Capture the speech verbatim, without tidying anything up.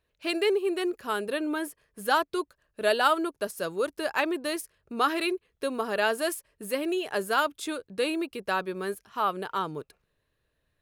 ہیٚنٛدٮ۪ن ہٕنٛدٮ۪ن خانٛدرن منٛز ذاتک رلاونُک تصوُر تہٕ امہِ دٔسۍ مہرٮ۪نۍ تہٕ مہرازس ذحنی عذاب چھُ دوٚیمہِ کتابہِ منٛز ہاونہٕ آمُت۔